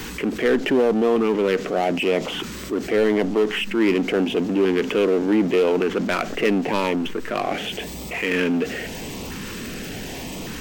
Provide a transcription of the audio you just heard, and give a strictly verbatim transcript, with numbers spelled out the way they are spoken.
Compared to our mill and overlay projects, repairing a brick street in terms of doing a total rebuild is about ten times the cost. And